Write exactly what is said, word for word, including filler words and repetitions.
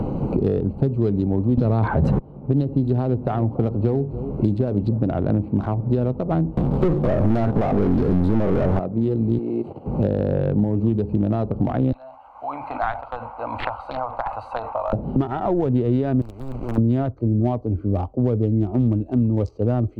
الفجوة اللي موجودة راحت. بالنتيجة هذا التعاون خلق جو إيجابي جدا على الأمن في المحافظ ديالى. طبعا هناك بعض الزمر الإرهابية اللي موجودة في مناطق معينة ويمكن أعتقد مشخصينها وتحت السيطرة. مع أول أيام الأمنيات للمواطن في بعقوبة بأن يعم الأمن والسلام في